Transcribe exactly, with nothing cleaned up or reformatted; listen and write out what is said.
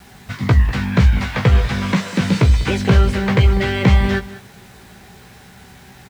It's close to midnight.